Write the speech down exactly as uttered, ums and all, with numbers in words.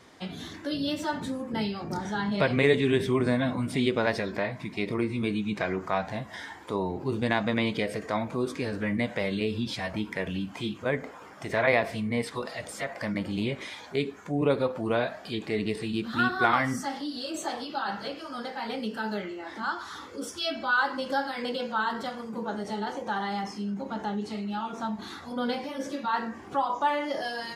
तो ये सब झूठ नहीं होगा जाहिर। पर मेरे जो रिसोर्स हैं ना उनसे ये पता चलता है, क्योंकि थोड़ी सी मेरी भी ताल्लुकात हैं, तो उस बिना पे मैं ये कह सकता हूँ कि उसके हस्बैंड ने पहले ही शादी कर ली थी। बट सितारा यासीन ने इसको एक्सेप्ट करने के लिए एक पूरा का पूरा एक तरीके से ये प्री प्लान। हाँ, सही, ये सही बात है कि उन्होंने पहले निकाह कर लिया था। उसके बाद निकाह करने के बाद जब उनको पता चला, सितारा यासीन को पता भी चल गया और सब, उन्होंने फिर उसके बाद प्रॉपर